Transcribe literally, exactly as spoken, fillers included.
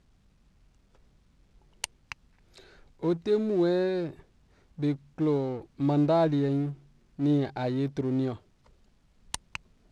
Otemu beklo mandaliyayi ni ayetro niyo.